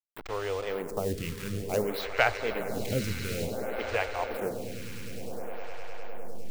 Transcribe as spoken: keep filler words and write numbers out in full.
tutorial Alien Fire Team, and I was fascinated because of the exact opposite.